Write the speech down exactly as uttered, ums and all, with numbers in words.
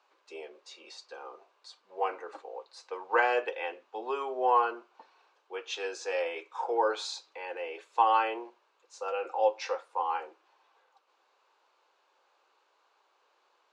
D M T stone. It's wonderful. It's the red and blue one, which is a coarse and a fine. It's not an ultra fine.